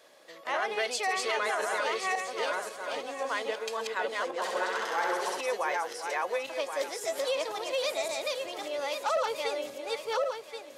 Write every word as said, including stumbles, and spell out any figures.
I'm ready to share my suggestions. Can you remind everyone how to play this one? Why is this here? Why is this here? Okay, so this is the fifth one you finish, and if you're like, oh, I finished.